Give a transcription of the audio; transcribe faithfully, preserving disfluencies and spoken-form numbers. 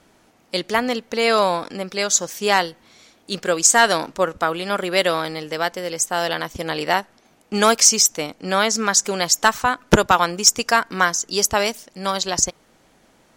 El plan de empleo, de empleo social improvisado por Paulino Rivero en el debate del Estado de la Nacionalidad no existe, no es más que una estafa propagandística más, y esta vez no es la señal.